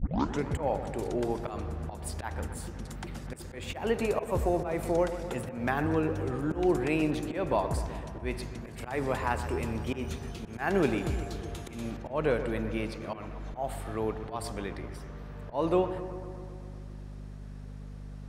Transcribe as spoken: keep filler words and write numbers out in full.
to talk to overcome obstacles. The speciality of a four by four is the manual low-range gearbox, which the driver has to engage manually in order to engage on off-road possibilities. Although